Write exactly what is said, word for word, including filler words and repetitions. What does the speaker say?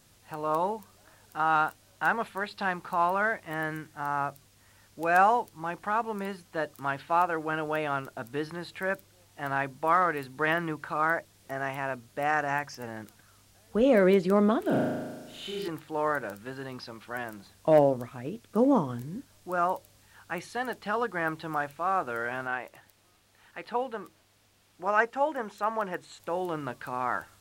Hello? Uh, I'm a first-time caller, and, uh, well, my problem is that my father went away on a business trip, and I borrowed his brand-new car, and I had a bad accident. Where is your mother? She's in Florida, visiting some friends. All right, go on. Well, I sent a telegram to my father, and I... I told him... Well, I told him someone had stolen the car.